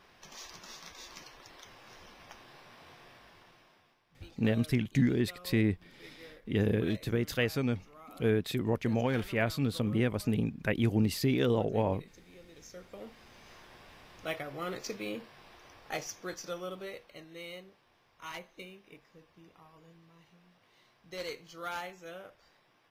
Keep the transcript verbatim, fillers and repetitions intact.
Nærmest helt dyrisk til ja, tilbage i tresserne, øh, til Roger Moore i halvfjerdserne, som mere var sådan en, der ironiserede over... Like I want it to be. I spritz it a little bit, and then I think it could be all in my head. That it dries up.